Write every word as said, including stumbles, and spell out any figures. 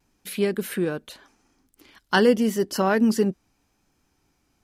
vier geführt. Alle diese Zeugen sind